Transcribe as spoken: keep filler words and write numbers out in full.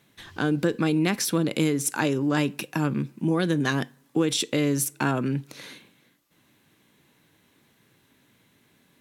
Um, but my next one is I like um, more than that, which is um,